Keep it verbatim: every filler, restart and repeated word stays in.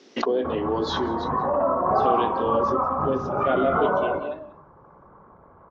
tipo de negocios, sobre todo ese tipo de escala pequeña,